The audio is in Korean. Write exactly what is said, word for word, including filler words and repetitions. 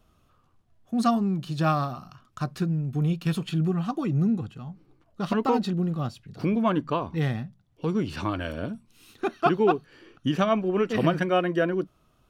홍사훈 기자 같은 분이 계속 질문을 하고 있는 거죠. 그러니까 합당한 질문인 것 같습니다. 궁금하니까. 예. 어 이거 이상하네. 그리고 이상한 부분을 저만 예. 생각하는 게 아니고